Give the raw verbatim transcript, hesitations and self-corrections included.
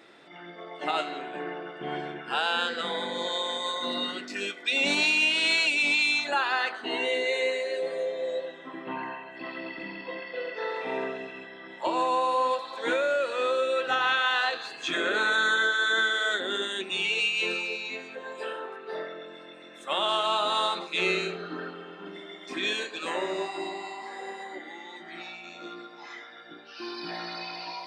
Hallelujah. I long to be like Him. All through life's journey, from here to glory.